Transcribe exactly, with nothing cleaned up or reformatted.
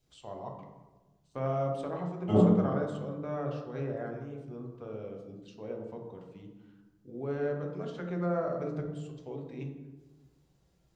بصوا على العقل. فبصراحة فضل مسيطر عليا السؤال ده شوية، يعني فضلت فضلت شوية بفكر فيه، وبتمشى كده قابلتك بالصدفة، قلت ايه